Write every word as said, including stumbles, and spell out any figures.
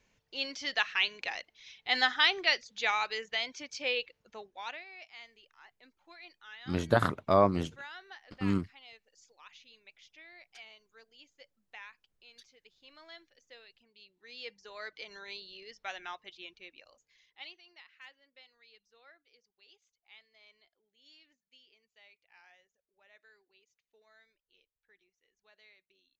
into the hindgut. And the hindgut's job is then to take the water and the important ions دخل. آه مش from that mm. kind of sloshy mixture and release it back into the hemolymph so it can be reabsorbed and reused by the Malpighian tubules. Anything that hasn't been reabsorbed is waste and then leaves the insect as whatever waste form it produces, whether it be